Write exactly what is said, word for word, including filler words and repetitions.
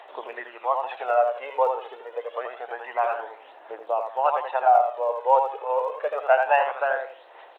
को मिली थी, बहुत मुश्किल लगा थी, बहुत मुश्किल में तक पुलिस के बल्कि लगा बहुत अच्छा लगा, बहुत उनका जो फैसला है मतलब